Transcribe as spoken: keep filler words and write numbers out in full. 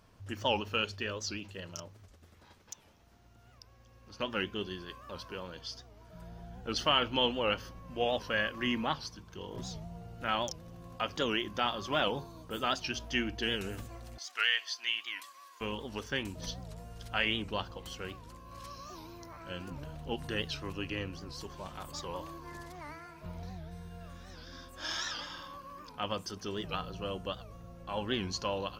before the first D L C came out. It's not very good, is it? Let's be honest. As far as Modern Warfare Remastered goes, now, I've deleted that as well, but that's just due to space needed for other things, that is. Black Ops three, and updates for other games and stuff like that, so I've had to delete that as well, but I'll reinstall that